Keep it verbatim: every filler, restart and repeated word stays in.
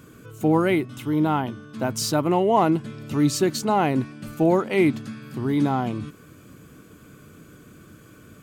four eight three nine. That's seven oh one, three six nine, four eight three nine.